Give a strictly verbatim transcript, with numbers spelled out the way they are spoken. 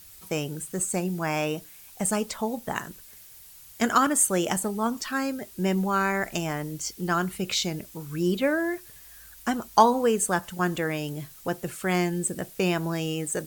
things the same way as I told them. And honestly, as a longtime memoir and nonfiction reader, I'm always left wondering what the friends and the families and